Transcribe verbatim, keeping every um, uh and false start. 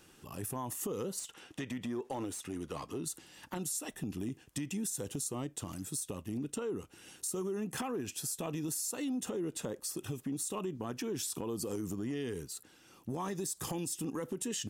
life are, first, did you deal honestly with others? And secondly, did you set aside time for studying the Torah? So we're encouraged to study the same Torah texts that have been studied by Jewish scholars over the years. Why this constant repetition?